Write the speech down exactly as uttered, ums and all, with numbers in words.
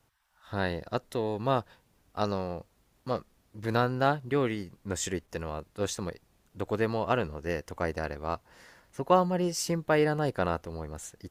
はい。あと、まあ、あの、まあ、無難な料理の種類ってのはどうしてもどこでもあるので、都会であれば。そこはあまり心配いらないかなと思います。